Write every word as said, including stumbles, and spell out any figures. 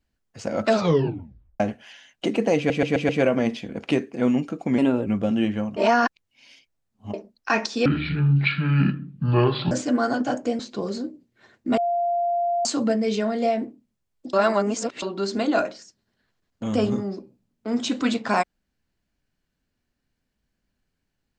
Essa é o que que tem ge- ge- ge- geralmente? É porque eu nunca comi no, no bandejão, não. É, a- aqui A gente, nessa a semana tá tendo gostoso, mas o bandejão ele é, é uma missão dos melhores. Tem Aham. um, um tipo de carne